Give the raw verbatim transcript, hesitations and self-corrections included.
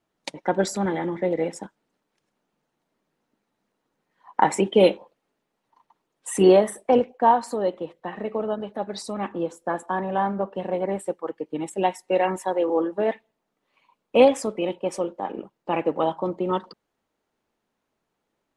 esta persona ya no regresa. Así que si es el caso de que estás recordando a esta persona y estás anhelando que regrese porque tienes la esperanza de volver, eso tienes que soltarlo para que puedas continuar tu